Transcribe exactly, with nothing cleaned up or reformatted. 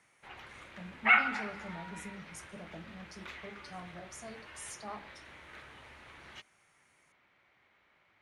An evangelical magazine has put up an anti-Hopetown website. Stopped.